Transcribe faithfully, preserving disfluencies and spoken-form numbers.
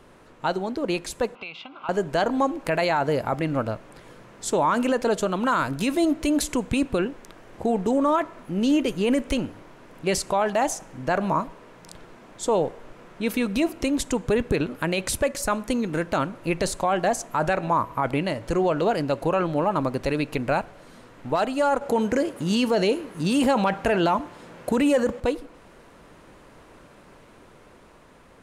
அது வந்து ஒரு எக்ஸ்பெக்டேஷன், அது தர்மம் கிடையாது அப்படின்றது. ஸோ ஆங்கிலத்தில் சொன்னோம்னா giving things to people who do not need any thing is called as Dharma. So if you give things to people and expect something in return it is called as adharma அப்படின்னு திருவள்ளுவர் இந்த குறள் மூலம் நமக்கு தெரிவிக்கின்றார். வரியார் கொன்று ஈவதே ஈக மற்றெல்லாம் குறியெதிர்ப்பை